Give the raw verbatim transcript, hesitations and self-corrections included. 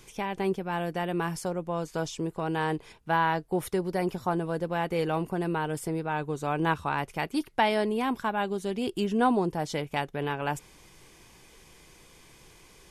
کردن که برادر مهسا رو بازداشت میکنن و گفته بودن که خانواده باید اعلام کنه مراسمی برگزار نخواهد کرد. یک بیانیه هم خبرگزاری ایرنا منتشر کرد به نقل از